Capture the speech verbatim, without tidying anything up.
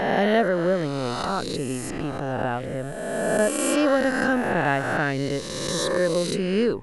I never willingly talked to these people about him, but see what a comfort I find it to scribble to you.